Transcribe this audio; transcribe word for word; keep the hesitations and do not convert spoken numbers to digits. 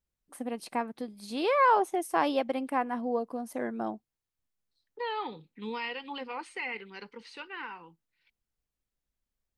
Você praticava todo dia ou você só ia brincar na rua com seu irmão? Não, não era, não levava a sério, não era profissional.